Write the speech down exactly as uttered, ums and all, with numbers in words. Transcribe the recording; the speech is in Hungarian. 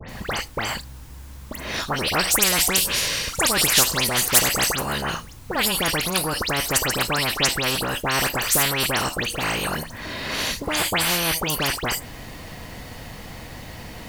Ha még szélesik, akkor is sok mindent szeretett volna. Leginkább egy nyugodt percet, hogy a banya cseppjeiből párat a szemébe applikáljon. De ehelyett inkább te...